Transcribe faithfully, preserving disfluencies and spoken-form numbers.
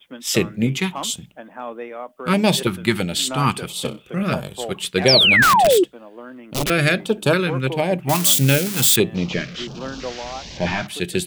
Sidney Jackson. I must have given a start of surprise, which the governor noticed, and I had to tell him that I had once known a Sidney Jackson. Perhaps it is